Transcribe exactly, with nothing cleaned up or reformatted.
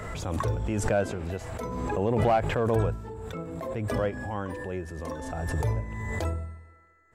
or something. These guys are just a little black turtle with big bright orange blazes on the sides of the head.